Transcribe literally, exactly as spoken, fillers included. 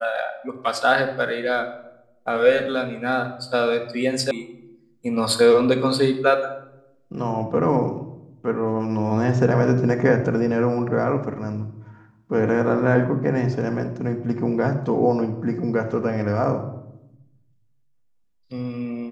los pasajes para ir a, a verla ni nada. O sea, estoy en serio y, y no sé dónde conseguir plata. No, pero, pero no necesariamente tienes que gastar dinero en un regalo, Fernando. Puedes regalarle algo que necesariamente no implique un gasto o no implique un gasto tan elevado. Mm,